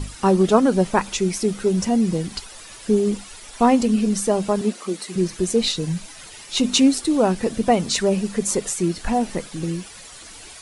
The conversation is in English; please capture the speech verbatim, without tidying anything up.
I would honour the factory superintendent, who, finding himself unequal to his position, should choose to work at the bench where he could succeed perfectly.